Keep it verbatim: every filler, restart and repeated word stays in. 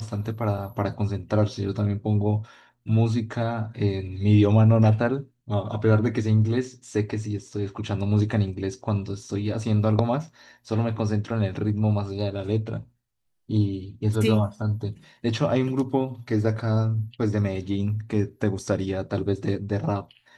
bastante para, para concentrarse. Yo también pongo música en mi idioma no natal. A a pesar de que sea inglés, sé que si estoy escuchando música en inglés cuando estoy haciendo algo más, solo me concentro en el ritmo más allá de la letra. Y, y eso ayuda Sí. bastante. De hecho, hay un grupo que es de acá, pues de Medellín, que te gustaría tal vez de, de rap.